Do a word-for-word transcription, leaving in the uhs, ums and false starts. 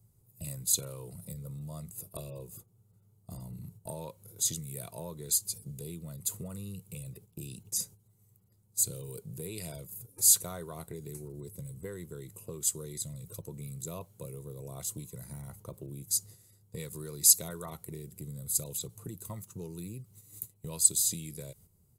And so in the month of, um, all, excuse me, yeah, August, they went twenty and eight. So they have skyrocketed. They were within a very, very close race, only a couple games up, but over the last week and a half, couple weeks, they have really skyrocketed, giving themselves a pretty comfortable lead. You also see that